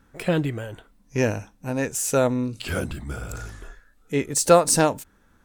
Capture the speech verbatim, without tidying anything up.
Candyman. Yeah, and it's... um Candyman. It, it starts out